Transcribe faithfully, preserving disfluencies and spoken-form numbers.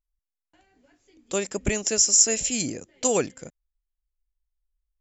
только принцесса софия только